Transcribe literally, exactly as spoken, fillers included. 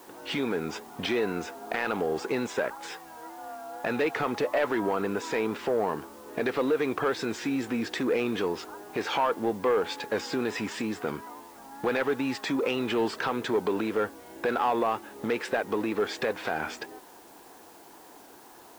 humans, jinns, animals, insects. And they come to everyone in the same form, and if a living person sees these two angels, his heart will burst as soon as he sees them. Whenever these two angels come to a believer, then Allah makes that believer steadfast.